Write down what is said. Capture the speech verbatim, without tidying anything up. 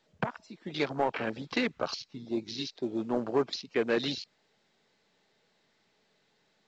particulièrement invité parce qu'il existe de nombreux psychanalystes